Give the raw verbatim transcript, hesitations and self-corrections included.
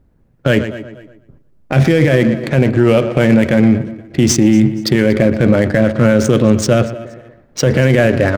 Like, I feel like I kind of grew up playing like on P C too. Like I played Minecraft when I was little and stuff, so I kind of got it down.